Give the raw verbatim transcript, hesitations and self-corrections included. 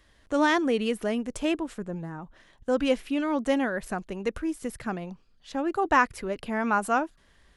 The landlady is laying the table for them now. There'll be a funeral dinner or something. The priest is coming. Shall we go back to it, Karamazov?"